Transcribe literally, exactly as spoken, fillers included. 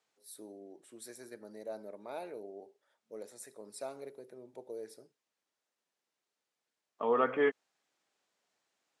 su, sus heces de manera normal o, o las hace con sangre? Cuéntame un poco de eso. Ahora que